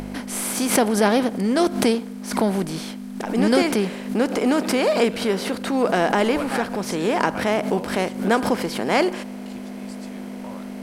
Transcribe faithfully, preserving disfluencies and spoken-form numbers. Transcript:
Si ça vous arrive, notez ce qu'on vous dit. Ah, mais notez, notez. Notez, notez, et puis surtout, euh, allez vous faire conseiller après auprès d'un professionnel.